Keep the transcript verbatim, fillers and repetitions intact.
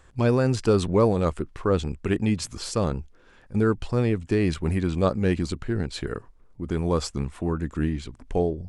My lens does well enough at present, but it needs the sun, and there are plenty of days when he does not make his appearance here, within less than four degrees of the pole.